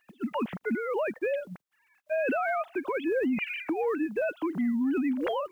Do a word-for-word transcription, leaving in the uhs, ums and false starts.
Can I ask the question? Are you sure that that's what you really want?